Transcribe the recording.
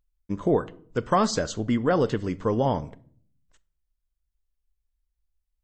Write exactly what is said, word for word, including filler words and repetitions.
In court, the process will be relatively prolonged.